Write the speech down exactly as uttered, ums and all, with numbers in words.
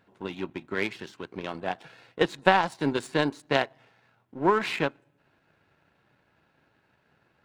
Hopefully you'll be gracious with me on that. It's vast in the sense that worship